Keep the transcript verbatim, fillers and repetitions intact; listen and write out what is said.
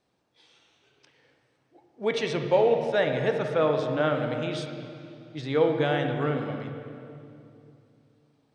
Which is a bold thing. Ahithophel is known. I mean, he's, he's the old guy in the room. I mean,